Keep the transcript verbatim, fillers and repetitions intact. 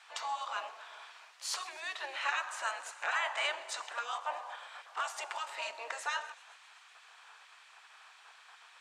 Toren, zu müden Herzens all dem zu glauben, was die Propheten gesagt haben.